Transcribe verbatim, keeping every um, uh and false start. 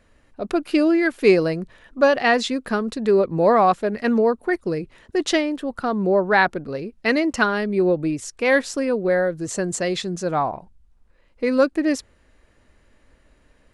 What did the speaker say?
A peculiar feeling, but as you come to do it more often and more quickly, the change will come more rapidly, and in time you will be scarcely aware of the sensations at all. He looked at his